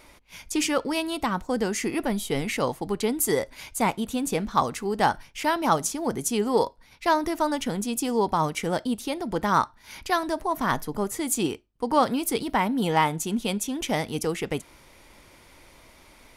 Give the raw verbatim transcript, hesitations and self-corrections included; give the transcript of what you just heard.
其实吴妍妮打破的是日本选手服部真子在一天前跑出的十二秒七五的记录，让对方的成绩记录保持了一天都不到。这样的破法足够刺激。不过女子一百米栏今天清晨，也就是北